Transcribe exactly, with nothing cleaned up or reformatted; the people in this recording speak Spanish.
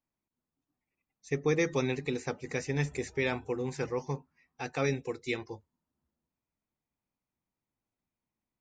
Se puede poner que las aplicaciones que esperan por un cerrojo acaben por tiempo.